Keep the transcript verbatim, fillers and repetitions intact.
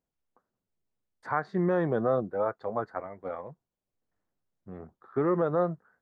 사십 명이면은 내가 정말 잘한 거야. 음, 그러면은